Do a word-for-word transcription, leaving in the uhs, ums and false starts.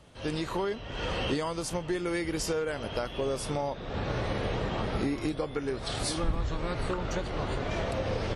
njihovi i onda smo bili u igri sve vreme, tako da smo i dobili utakmicu.